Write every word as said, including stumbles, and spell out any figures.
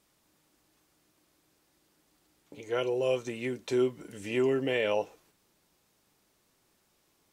You gotta love the YouTube viewer mail.